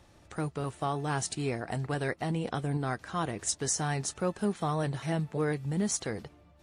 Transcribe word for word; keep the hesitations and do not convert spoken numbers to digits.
propofol last year and whether any other narcotics besides propofol and hemp were administered.